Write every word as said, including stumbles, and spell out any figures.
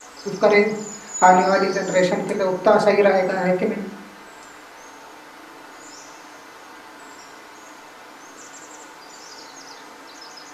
कुछ करें आने वाली जनरेशन के लिए उतना सही रहेगा, है कि नहीं।